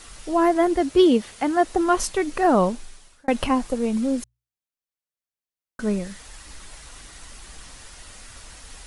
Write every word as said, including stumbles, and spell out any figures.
"Why then the beef, and let the mustard go?" cried Catherine, who was angrier.